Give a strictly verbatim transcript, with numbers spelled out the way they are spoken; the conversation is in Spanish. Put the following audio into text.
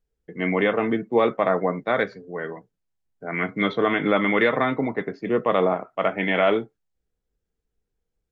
memoria RAM virtual para aguantar ese juego. O sea, no es, no es solamente la memoria RAM como que te sirve para la, para generar